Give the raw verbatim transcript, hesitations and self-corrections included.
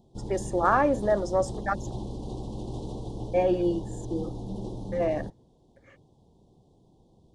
pessoais, né, nos nossos cuidados. É isso. É.